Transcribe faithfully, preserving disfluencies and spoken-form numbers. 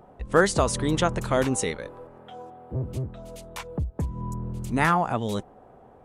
First, I'll screenshot the card and save it. Now I will